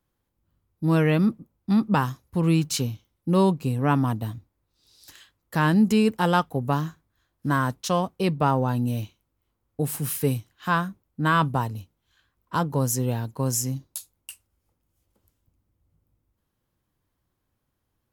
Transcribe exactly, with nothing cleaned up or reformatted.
nwere mkpa pụrụ iche n'oge Ramadan, ka ndị Alakụba na-achọ ịbawanye ofufe ha n'abalị a gọziri agọzi.